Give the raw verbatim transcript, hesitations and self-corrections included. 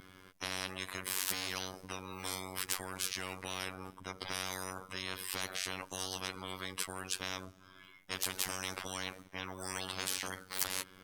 And you can feel the move towards Joe Biden, the power, the affection, all of it moving towards him. It's a turning point in world history.